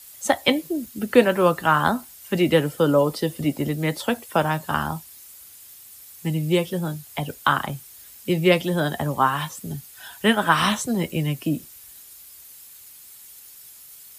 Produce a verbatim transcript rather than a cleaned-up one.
så enten begynder du at græde, fordi det har du fået lov til, fordi det er lidt mere trygt for dig at græde. Men i virkeligheden er du ej. I virkeligheden er du rasende. Og den rasende energi,